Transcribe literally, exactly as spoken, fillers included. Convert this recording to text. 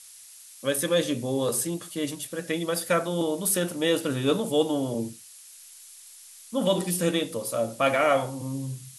Vai ser mais de boa, assim, porque a gente pretende mais ficar no, no centro mesmo, por exemplo. Eu não vou no, não vou no Cristo Redentor, sabe? Pagar um.